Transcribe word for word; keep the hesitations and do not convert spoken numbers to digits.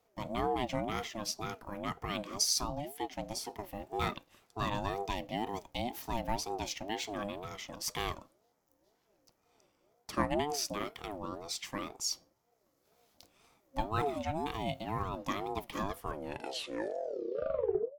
but no major national snack or nut brand has solely featured the superfood nut, let alone debuted with eight flavors and distribution on a national scale. Targeting snack and wellness trends. The one hundred eight-year-old Diamond of California is